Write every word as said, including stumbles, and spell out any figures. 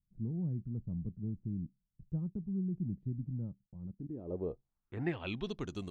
Slow ആയിട്ടുള്ള സമ്പദ് വ്യവസ്ഥയിൽ സ്റ്റാർട്ടപ്പുകളിലേക്ക് നിക്ഷേപിക്കുന്ന പണത്തിന്റെ അളവ് എന്നെ അത്ഭുതപ്പെടുത്തുന്നു.